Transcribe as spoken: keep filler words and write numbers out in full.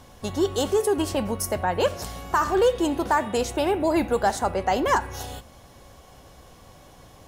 কি এটি যদি সে বুঝতে পারে তাহলেই কিন্তু তার দেশপ্রেমে বহিঃপ্রকাশ হবে, তাই না?